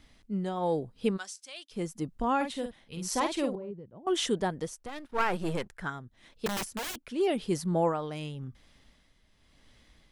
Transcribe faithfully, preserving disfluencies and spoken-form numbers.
No, he must take his departure in such a way that all should understand why he had come. He must make clear his moral aim.